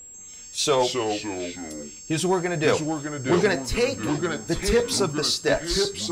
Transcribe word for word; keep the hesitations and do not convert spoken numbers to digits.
So, so, so here's what we're going to do. We're going to take the tips of the sticks.